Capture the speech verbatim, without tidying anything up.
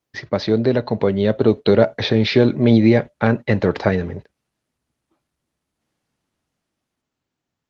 participación de la compañía productora Essential Media and Entertainment.